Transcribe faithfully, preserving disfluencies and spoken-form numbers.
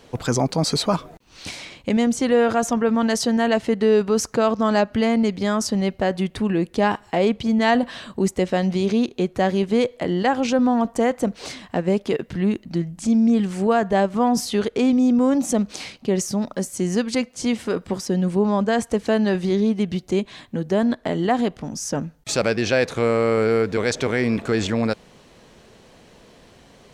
représentants ce soir. Et même si le Rassemblement national a fait de beaux scores dans la plaine, eh bien, ce n'est pas du tout le cas à Épinal, où Stéphane Viry est arrivé largement en tête, avec plus de dix mille voix d'avance sur Amy Moons. Quels sont ses objectifs pour ce nouveau mandat? Stéphane Viry, député, nous donne la réponse. Ça va déjà être de restaurer une cohésion